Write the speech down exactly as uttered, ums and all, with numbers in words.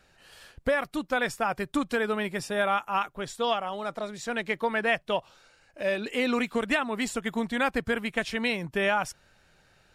Per tutta l'estate, tutte le domeniche sera a quest'ora, una trasmissione che, come detto, eh, e lo ricordiamo visto che continuate pervicacemente a